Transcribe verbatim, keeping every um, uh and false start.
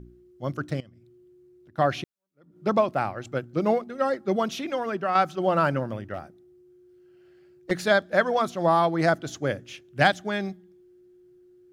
one for Tammy. The car she, they're both ours, but the, right, the one she normally drives, the one I normally drive. Except every once in a while we have to switch. That's when